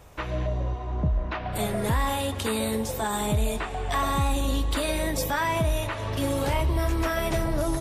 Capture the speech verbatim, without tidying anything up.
And I can't fight it, I can't fight it. You wreck my mind, I'm losing.